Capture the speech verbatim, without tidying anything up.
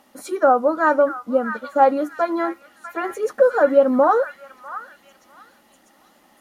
Conocido abogado y empresario español Francisco Javier Moll